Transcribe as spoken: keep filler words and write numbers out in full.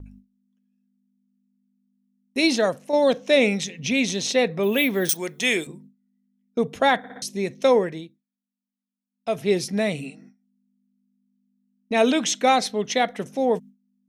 These are four things Jesus said believers would do who practice the authority of his name. Now, Luke's Gospel, chapter four,